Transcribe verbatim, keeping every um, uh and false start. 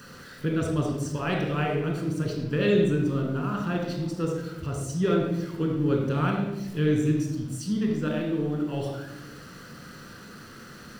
wenn das mal so zwei, drei in Anführungszeichen Wellen sind, sondern nachhaltig muss das passieren und nur dann äh, sind die Ziele dieser Änderungen auch